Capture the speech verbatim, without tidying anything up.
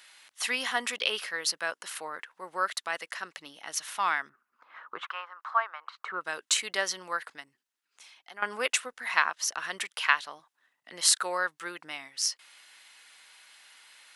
three hundred acres about the fort were worked by the company as a farm, which gave employment to about two dozen workmen, and on which were perhaps a hundred cattle and a score of brood mares.